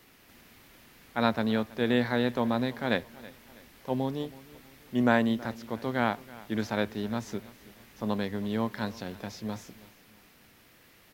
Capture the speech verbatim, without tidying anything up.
あなたによって礼拝へと招かれ、共に御前に立つことが許されています。その恵みを感謝いたします。